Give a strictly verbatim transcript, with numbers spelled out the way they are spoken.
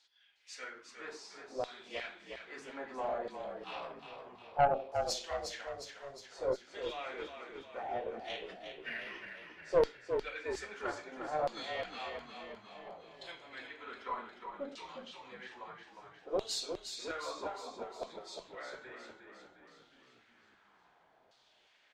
So, so this, this like, yeah, yeah, is the midline um, um, structure. So, so midline is the head of the head. So, so it's interesting how temporomandibular joint joint joints on the midline. So, so, so, so, where the